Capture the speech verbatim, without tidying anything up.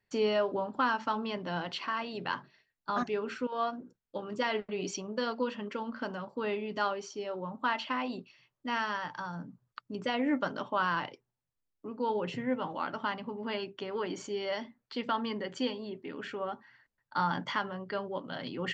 些文化方面的差异吧。呃，啊，比如说我们在旅行的过程中可能会遇到一些文化差异。那嗯、呃你在日本的话，如果我去日本玩儿的话，你会不会给我一些这方面的建议？比如说，呃，他们跟我们有